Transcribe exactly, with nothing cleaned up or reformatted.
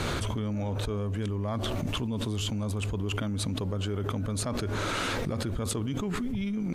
Pracują od wielu lat. Trudno to zresztą nazwać podwyżkami, są to bardziej rekompensaty dla tych pracowników i